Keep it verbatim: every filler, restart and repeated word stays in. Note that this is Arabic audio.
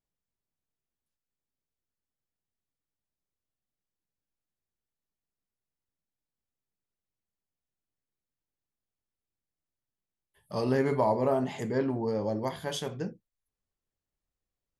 اه، اللي هي بيبقى عبارة عن حبال و- والواح خشب ده.